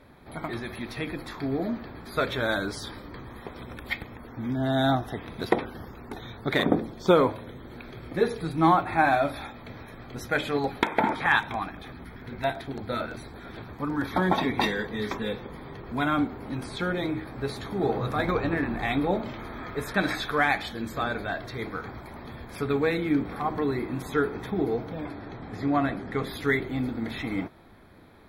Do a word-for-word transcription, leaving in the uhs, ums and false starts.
is if you take a tool such as, nah, I'll take this one. Okay, so this does not have the special cap on it that that tool does. What I'm referring to here is that when I'm inserting this tool, if I go in at an angle, it's going to scratch the inside of that taper. So the way you properly insert the tool is you want to go straight into the machine.